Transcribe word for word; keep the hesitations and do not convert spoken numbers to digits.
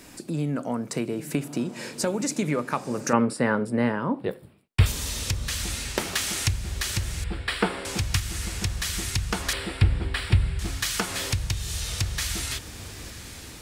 in on T D fifty. So we'll just give you a couple of drum sounds now. Yep.